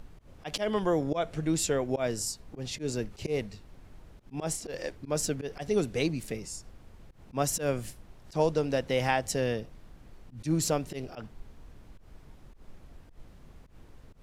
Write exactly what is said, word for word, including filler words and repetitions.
I can't remember what producer it was when she was a kid. Must must have been, I think it was Babyface. Must have told them that they had to do something. Uh,